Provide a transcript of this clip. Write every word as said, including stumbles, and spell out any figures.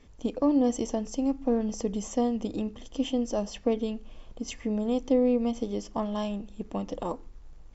the onus is on Singaporeans to discern the implications of spreading discriminatory messages online he pointed out